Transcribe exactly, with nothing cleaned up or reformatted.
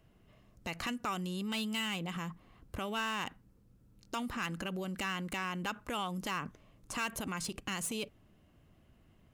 แต่ขั้นตอนนี้ไม่ง่ายนะคะเพราะว่าต้องผ่านกระบวนการการรับรองจากชาติสมาชิกอาเซียน